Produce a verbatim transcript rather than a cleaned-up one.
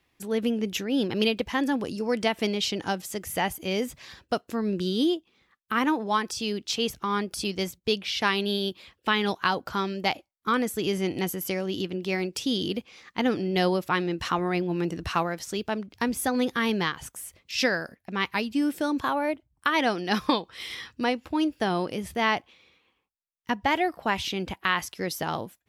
living the dream. I mean, it depends on what your definition of success is. But for me, I don't want to chase on to this big, shiny final outcome that honestly isn't necessarily even guaranteed. I don't know if I'm empowering women through the power of sleep. I'm I'm selling eye masks. Sure. Am I, I do feel empowered? I don't know. My point though is that a better question to ask yourself